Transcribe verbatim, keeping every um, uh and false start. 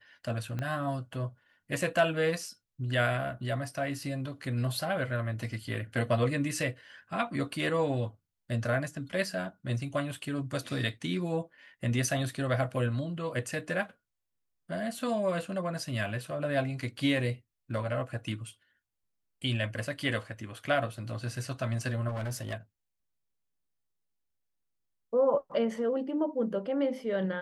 tal vez un auto. Ese tal vez ya, ya me está diciendo que no sabe realmente qué quiere. Pero cuando alguien dice, ah, yo quiero entrar en esta empresa, en cinco años quiero un puesto directivo, en diez años quiero viajar por el mundo, etcétera, eso es una buena señal. Eso habla de alguien que quiere lograr objetivos. Y la empresa quiere objetivos claros, entonces eso también sería una buena señal. Oh, ese último punto que menciona